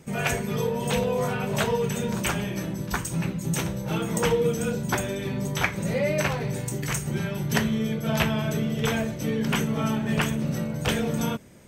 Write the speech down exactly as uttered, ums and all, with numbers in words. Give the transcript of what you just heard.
Bangalore, I'm holding this man. I'm holding this man. Hey, there'll be anybody asking who I am.